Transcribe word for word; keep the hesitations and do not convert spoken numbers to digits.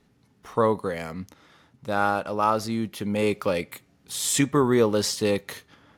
program that allows you to make like super realistic